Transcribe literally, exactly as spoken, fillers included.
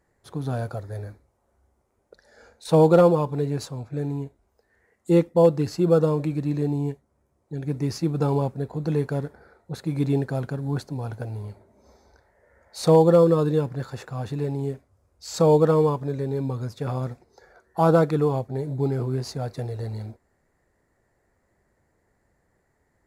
उसको ज़ाया कर देना। सौ ग्राम आपने ये सौंफ लेनी है। एक पाव देसी बादाम की गिरी लेनी है, यानी कि देसी बादाम आपने खुद लेकर उसकी गिरी निकाल कर वो इस्तेमाल करनी है। सौ ग्राम नाज़रीन आपने खशखाश लेनी है। सौ ग्राम आपने लेने हैं मगज़ चहार। आधा किलो आपने बुने हुए स्याह चने लेने हैं।